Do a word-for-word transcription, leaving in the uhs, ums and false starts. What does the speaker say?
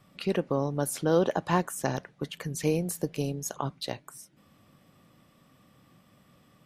Qtable must load a packset which contains the game's objects.